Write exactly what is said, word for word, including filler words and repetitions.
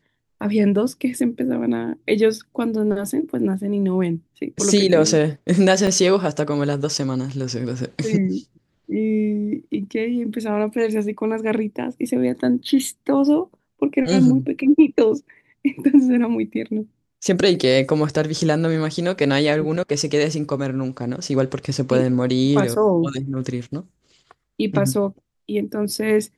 Habían dos que se empezaban a... Ellos cuando nacen, pues nacen y no ven, sí, por lo que Sí, lo entendí. sé. Nacen ciegos hasta como las dos semanas, lo sé, lo sé. Sí. Y, y que y empezaban a pelearse así con las garritas y se veía tan chistoso porque eran muy Ujú. pequeñitos. Entonces era muy tierno. Siempre hay que como estar vigilando, me imagino, que no haya alguno que se quede sin comer nunca, ¿no? Es igual porque se Y pueden morir o, o pasó, desnutrir, ¿no? y Ujú. pasó. Y entonces